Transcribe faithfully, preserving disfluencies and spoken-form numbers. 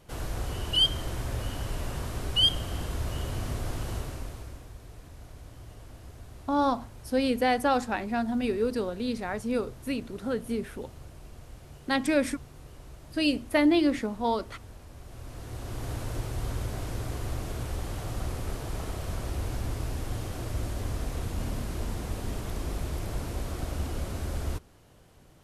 哦，所以在造船上，他们有悠久的历史，而且有自己独特的技术。那这是，所以在那个时候，他